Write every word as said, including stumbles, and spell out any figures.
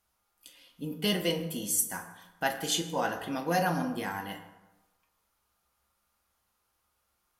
Interventista, partecipò alla prima guerra mondiale.